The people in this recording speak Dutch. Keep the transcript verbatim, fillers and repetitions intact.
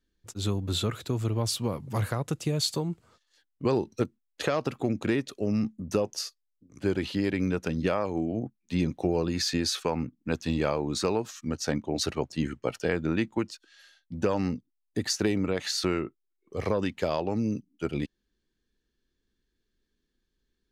zo bezorgd over was. Waar gaat het juist om? Wel, het gaat er concreet om dat de regering Netanyahu, die een coalitie is van Netanyahu zelf, met zijn conservatieve partij, de Likud, dan extreemrechtse radicalen, de